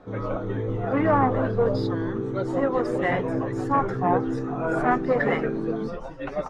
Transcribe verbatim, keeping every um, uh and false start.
Rue Henri Baudson, zéro sept, cent trente Saint-Péray.